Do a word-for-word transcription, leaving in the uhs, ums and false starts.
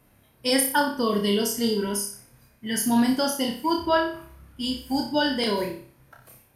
Es autor de los libros Los momentos del fútbol y Fútbol de hoy.